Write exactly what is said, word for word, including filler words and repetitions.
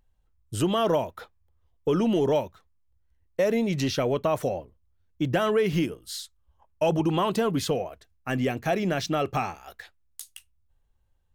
Zuma Rock, Olumo Rock, Erin Ijesha Waterfall, Idanre Hills, Obudu Mountain Resort, and Yankari National Park.